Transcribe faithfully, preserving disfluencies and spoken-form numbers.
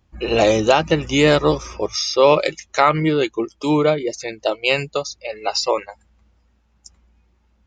La Edad del Hierro forzó el cambio de cultura y asentamientos en la zona.